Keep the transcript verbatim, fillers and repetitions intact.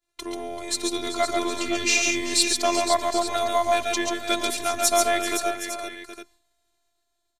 Pentru Institutul de Cardiologie și Spitalul Marconi ne va merge pentru finanțare cât